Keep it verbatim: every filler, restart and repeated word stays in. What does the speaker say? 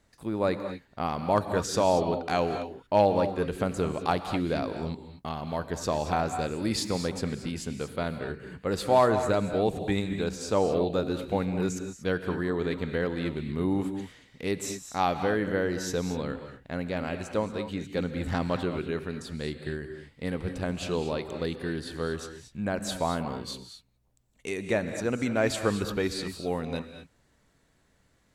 like uh, Marc Gasol without all like the defensive I Q that uh, Marc Gasol has, that at least still makes him a decent defender. But as far as them both being just so old at this point in this, their career where they can barely even move, it's uh, very, very similar. And again, I just don't think he's going to be that much of a difference maker in a potential like Lakers versus Nets finals. Again, it's going to be nice for him to space the floor and then